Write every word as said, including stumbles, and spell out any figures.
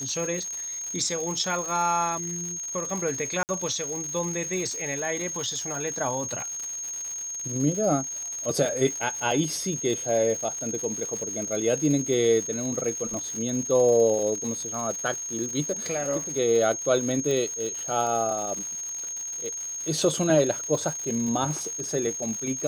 sensores. Y según salga, por ejemplo, el teclado, pues según dónde des en el aire, pues es una letra u otra. Mira, o sea, eh, ahí sí que ya es bastante complejo, porque en realidad tienen que tener un reconocimiento, ¿cómo se llama? Táctil, ¿viste? Claro. Viste que actualmente eh, ya... Eh, eso es una de las cosas que más se le complica